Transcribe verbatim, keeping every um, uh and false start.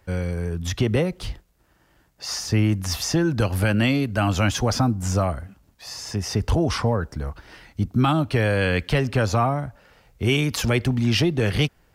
euh, du Québec, c'est difficile de revenir dans un soixante-dix heures. C'est, c'est trop short, là. Il te manque euh, quelques heures et tu vas être obligé de ré...